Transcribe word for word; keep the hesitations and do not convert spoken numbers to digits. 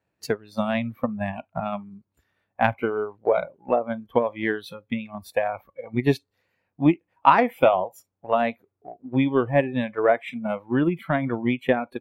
to resign from that um, after what eleven, twelve years of being on staff. We just we I felt like we were headed in a direction of really trying to reach out to